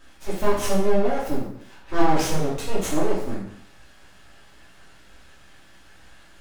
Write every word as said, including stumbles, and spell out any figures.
So folks, I know nothing. When I say to teach anything,